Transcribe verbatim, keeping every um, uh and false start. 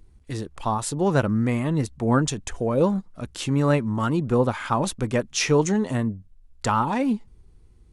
Is it possible that a man is born to toil, accumulate money, build a house, beget children, and die?